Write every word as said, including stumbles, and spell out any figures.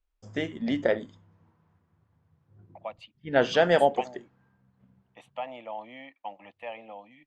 C'est l'Italie, Croatie. qui n'a jamais remporté. Bon, Espagne, ils l'ont eu, Angleterre, ils l'ont eu.